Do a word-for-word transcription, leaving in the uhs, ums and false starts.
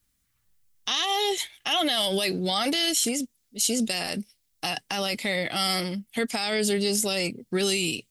I I don't know. Like Wanda, she's she's bad. I, I like her. Um, her powers are just like really